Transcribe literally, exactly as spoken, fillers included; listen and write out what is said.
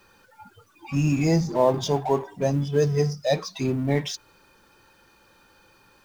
He is also good friends with his ex-teammates.